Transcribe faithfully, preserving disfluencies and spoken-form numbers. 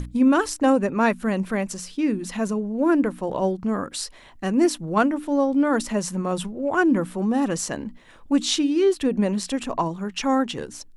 You must know that my friend Frances Hughes has a wonderful old nurse, and this wonderful old nurse has the most wonderful medicine, which she used to administer to all her charges.